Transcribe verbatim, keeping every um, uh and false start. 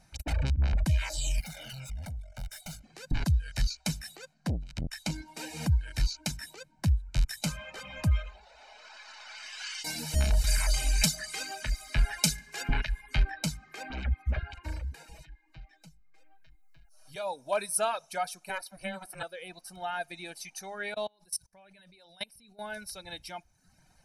Yo, what is up? Joshua Casper here with another Ableton Live video tutorial. This is probably going to be a lengthy one, so I'm going to jump